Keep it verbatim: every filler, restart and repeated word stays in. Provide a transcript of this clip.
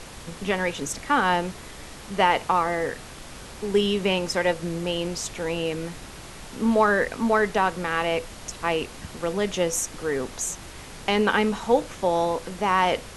generations to come that are leaving sort of mainstream, more more dogmatic type religious groups. And I'm hopeful that